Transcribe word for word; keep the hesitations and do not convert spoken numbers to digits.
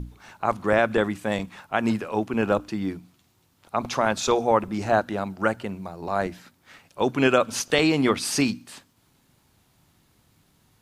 I've grabbed everything. I need to open it up to you. I'm trying so hard to be happy. I'm wrecking my life. Open it up and stay in your seat.